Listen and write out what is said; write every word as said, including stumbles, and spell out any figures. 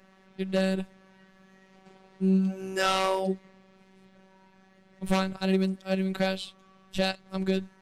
You're dead. No. I'm fine. I didn't even, I didn't even crash. Chat, I'm good.